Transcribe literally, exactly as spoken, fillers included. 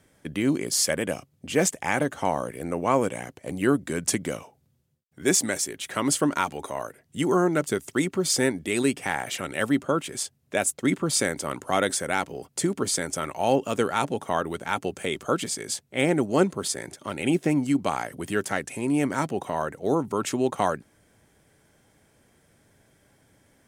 to do is set it up. Just add a card in the Wallet app and you're good to go. This message comes from Apple Card. You earn up to three percent daily cash on every purchase. That's three percent on products at Apple, two percent on all other Apple Card with Apple Pay purchases, and one percent on anything you buy with your titanium Apple Card or virtual card.